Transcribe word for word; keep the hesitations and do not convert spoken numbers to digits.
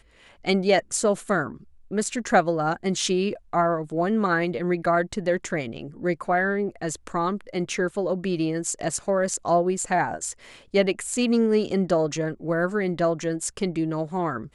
and yet so firm. Mister Trévola and she are of one mind in regard to their training, requiring as prompt and cheerful obedience as Horace always has, yet exceedingly indulgent wherever indulgence can do no harm,